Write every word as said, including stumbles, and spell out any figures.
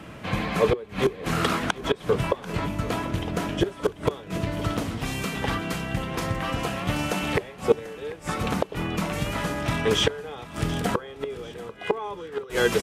I'll go ahead and do it, just for fun. Just for fun. Okay, so there it is. And sure enough, brand new. I know, probably really hard to